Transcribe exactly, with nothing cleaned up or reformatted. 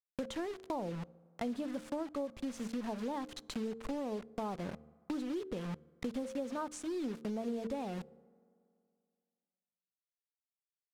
Return home, and give the four gold pieces you have left to your poor old father, who is weeping because he has not seen you for many a day.